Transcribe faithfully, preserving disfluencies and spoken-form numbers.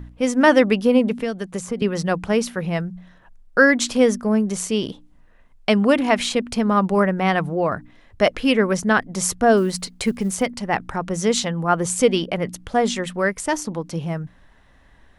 His mother, beginning to feel that the city was no place for him, urged his going to sea, and would have shipped him on board a man of war, but Peter was not disposed to consent to that proposition while the city and its pleasures were accessible to him.